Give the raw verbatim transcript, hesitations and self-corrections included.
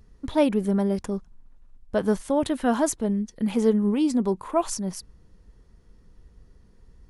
and played with them a little, but the thought of her husband and his unreasonable crossness